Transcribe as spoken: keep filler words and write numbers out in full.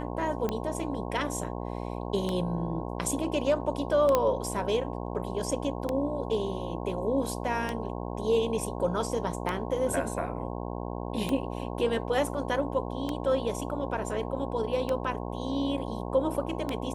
bonitas en mi casa. Eh, así que quería un poquito saber, porque yo sé que tú eh, te gustan, tienes y conoces bastante de ese, Las amo. que me puedas contar un poquito y así como para saber cómo podría yo partir y cómo fue que te metiste